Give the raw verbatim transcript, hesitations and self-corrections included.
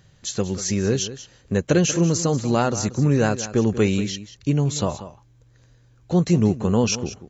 estabelecidas na transformação de lares e comunidades pelo país e não só. Continue conosco.